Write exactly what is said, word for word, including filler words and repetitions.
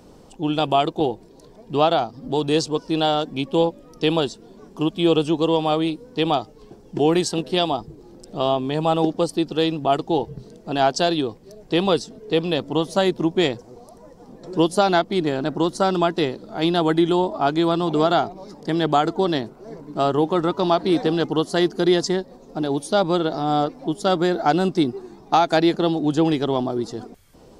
સ્કૂલના બાળકો દ્વારા બહુ દેશભક્તિના ગીતો તેમજ કૃતિઓ રજૂ કરવામાં આવી। તેમાં બહોળી સંખ્યામાં મહેમાનો ઉપસ્થિત રહીને બાળકો અને આચાર્યો તેમજ તેમને પ્રોત્સાહિત રૂપે પ્રોત્સાહન આપીને અને પ્રોત્સાહન માટે અહીંના વડીલો આગેવાનો દ્વારા તેમને બાળકોને રોકડ રકમ આપી તેમને પ્રોત્સાહિત કર્યા છે અને ઉત્સાહભર ઉત્સાહભેર આનંદથી આ કાર્યક્રમ ઉજવણી કરવામાં આવી છે।